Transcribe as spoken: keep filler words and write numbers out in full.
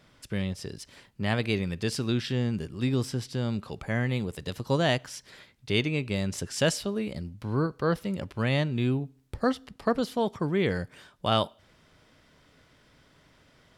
experiences, navigating the dissolution, the legal system, co-parenting with a difficult ex, dating again successfully, and birthing a brand new pur- purposeful career while